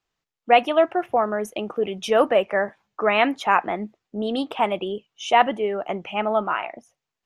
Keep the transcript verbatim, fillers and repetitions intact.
Regular performers included Joe Baker, Graham Chapman, Mimi Kennedy, Shabba-Doo and Pamela Myers.